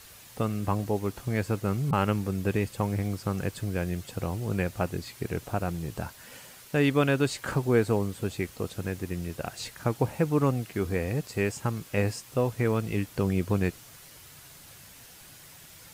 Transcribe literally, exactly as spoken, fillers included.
어떤 방법을 통해서든 많은 분들이 정행선 애청자님처럼 은혜 받으시기를 바랍니다. 자, 이번에도 시카고에서 온 소식 또 전해드립니다. 시카고 헤브론 교회 제삼 에스더 회원 일동이 보내